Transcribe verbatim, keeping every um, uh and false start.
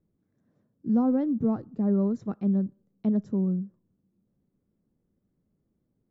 Lauren bought Gyros for Anatole